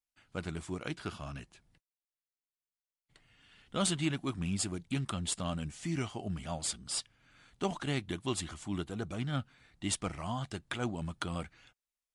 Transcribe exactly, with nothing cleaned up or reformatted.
wat hulle vooruitgegaan het. Daar is natuurlik ook mense wat een kan staan in vurige omhelsings. Tog kry ek dikwels die gevoel dat hulle byna desperaat klou aan mekaar